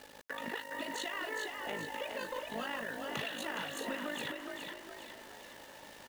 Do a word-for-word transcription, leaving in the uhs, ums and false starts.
Good job, and pick up a ladder. Good job, Squidward.